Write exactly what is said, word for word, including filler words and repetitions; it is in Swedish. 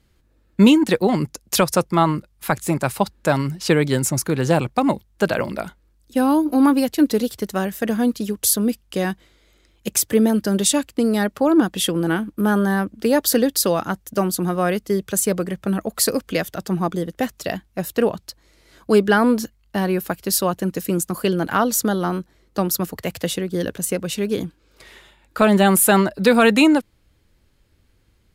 Mindre ont trots att man faktiskt inte har fått den kirurgin som skulle hjälpa mot det där onda. Ja, och man vet ju inte riktigt varför. Det har inte gjort så mycket experimentundersökningar på de här personerna. Men det är absolut så att de som har varit i placebogruppen har också upplevt att de har blivit bättre efteråt. Och ibland är det ju faktiskt så att det inte finns någon skillnad alls mellan de som har fått äkta kirurgi eller placebokirurgi. Karin Jensen, du har i din